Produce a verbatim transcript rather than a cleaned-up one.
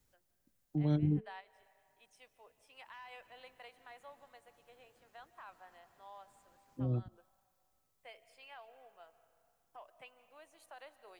É Mano, verdade. E tipo, tinha. Ah, eu, eu lembrei de mais algumas aqui que a gente inventava, né? Nossa, você ah, falando. Te- tinha uma. Ó, tem duas histórias doidas.